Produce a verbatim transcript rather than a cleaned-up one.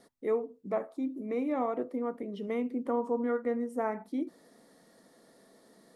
Eu daqui meia hora eu tenho atendimento, então eu vou me organizar aqui